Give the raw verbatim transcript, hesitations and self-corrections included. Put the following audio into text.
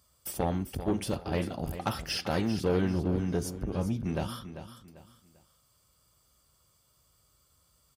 formt drunter ein auf acht Steinsäulen ruhendes Pyramidendach.